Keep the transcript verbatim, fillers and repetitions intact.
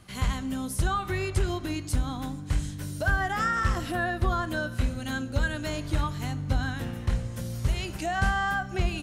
Have no story to be told, but I heard one of you, and I'm gonna make your head burn. Think of me.